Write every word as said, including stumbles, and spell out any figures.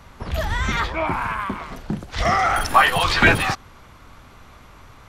My ultimate is